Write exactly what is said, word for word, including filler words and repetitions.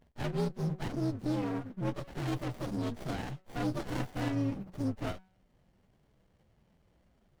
everything that you do with the purpose that you care, so you can affirm people.